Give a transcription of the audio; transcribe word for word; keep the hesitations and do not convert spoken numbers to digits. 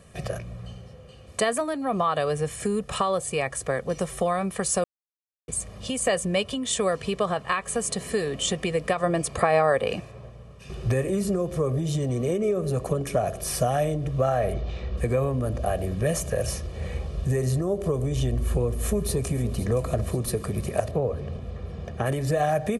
Desalin Ramato is a food policy expert with the Forum for Social Justice. He says making sure people have access to food should be the government's priority. There is no provision in any of the contracts signed by the government and investors. There is no provision for food security, local food security at all. And if there are people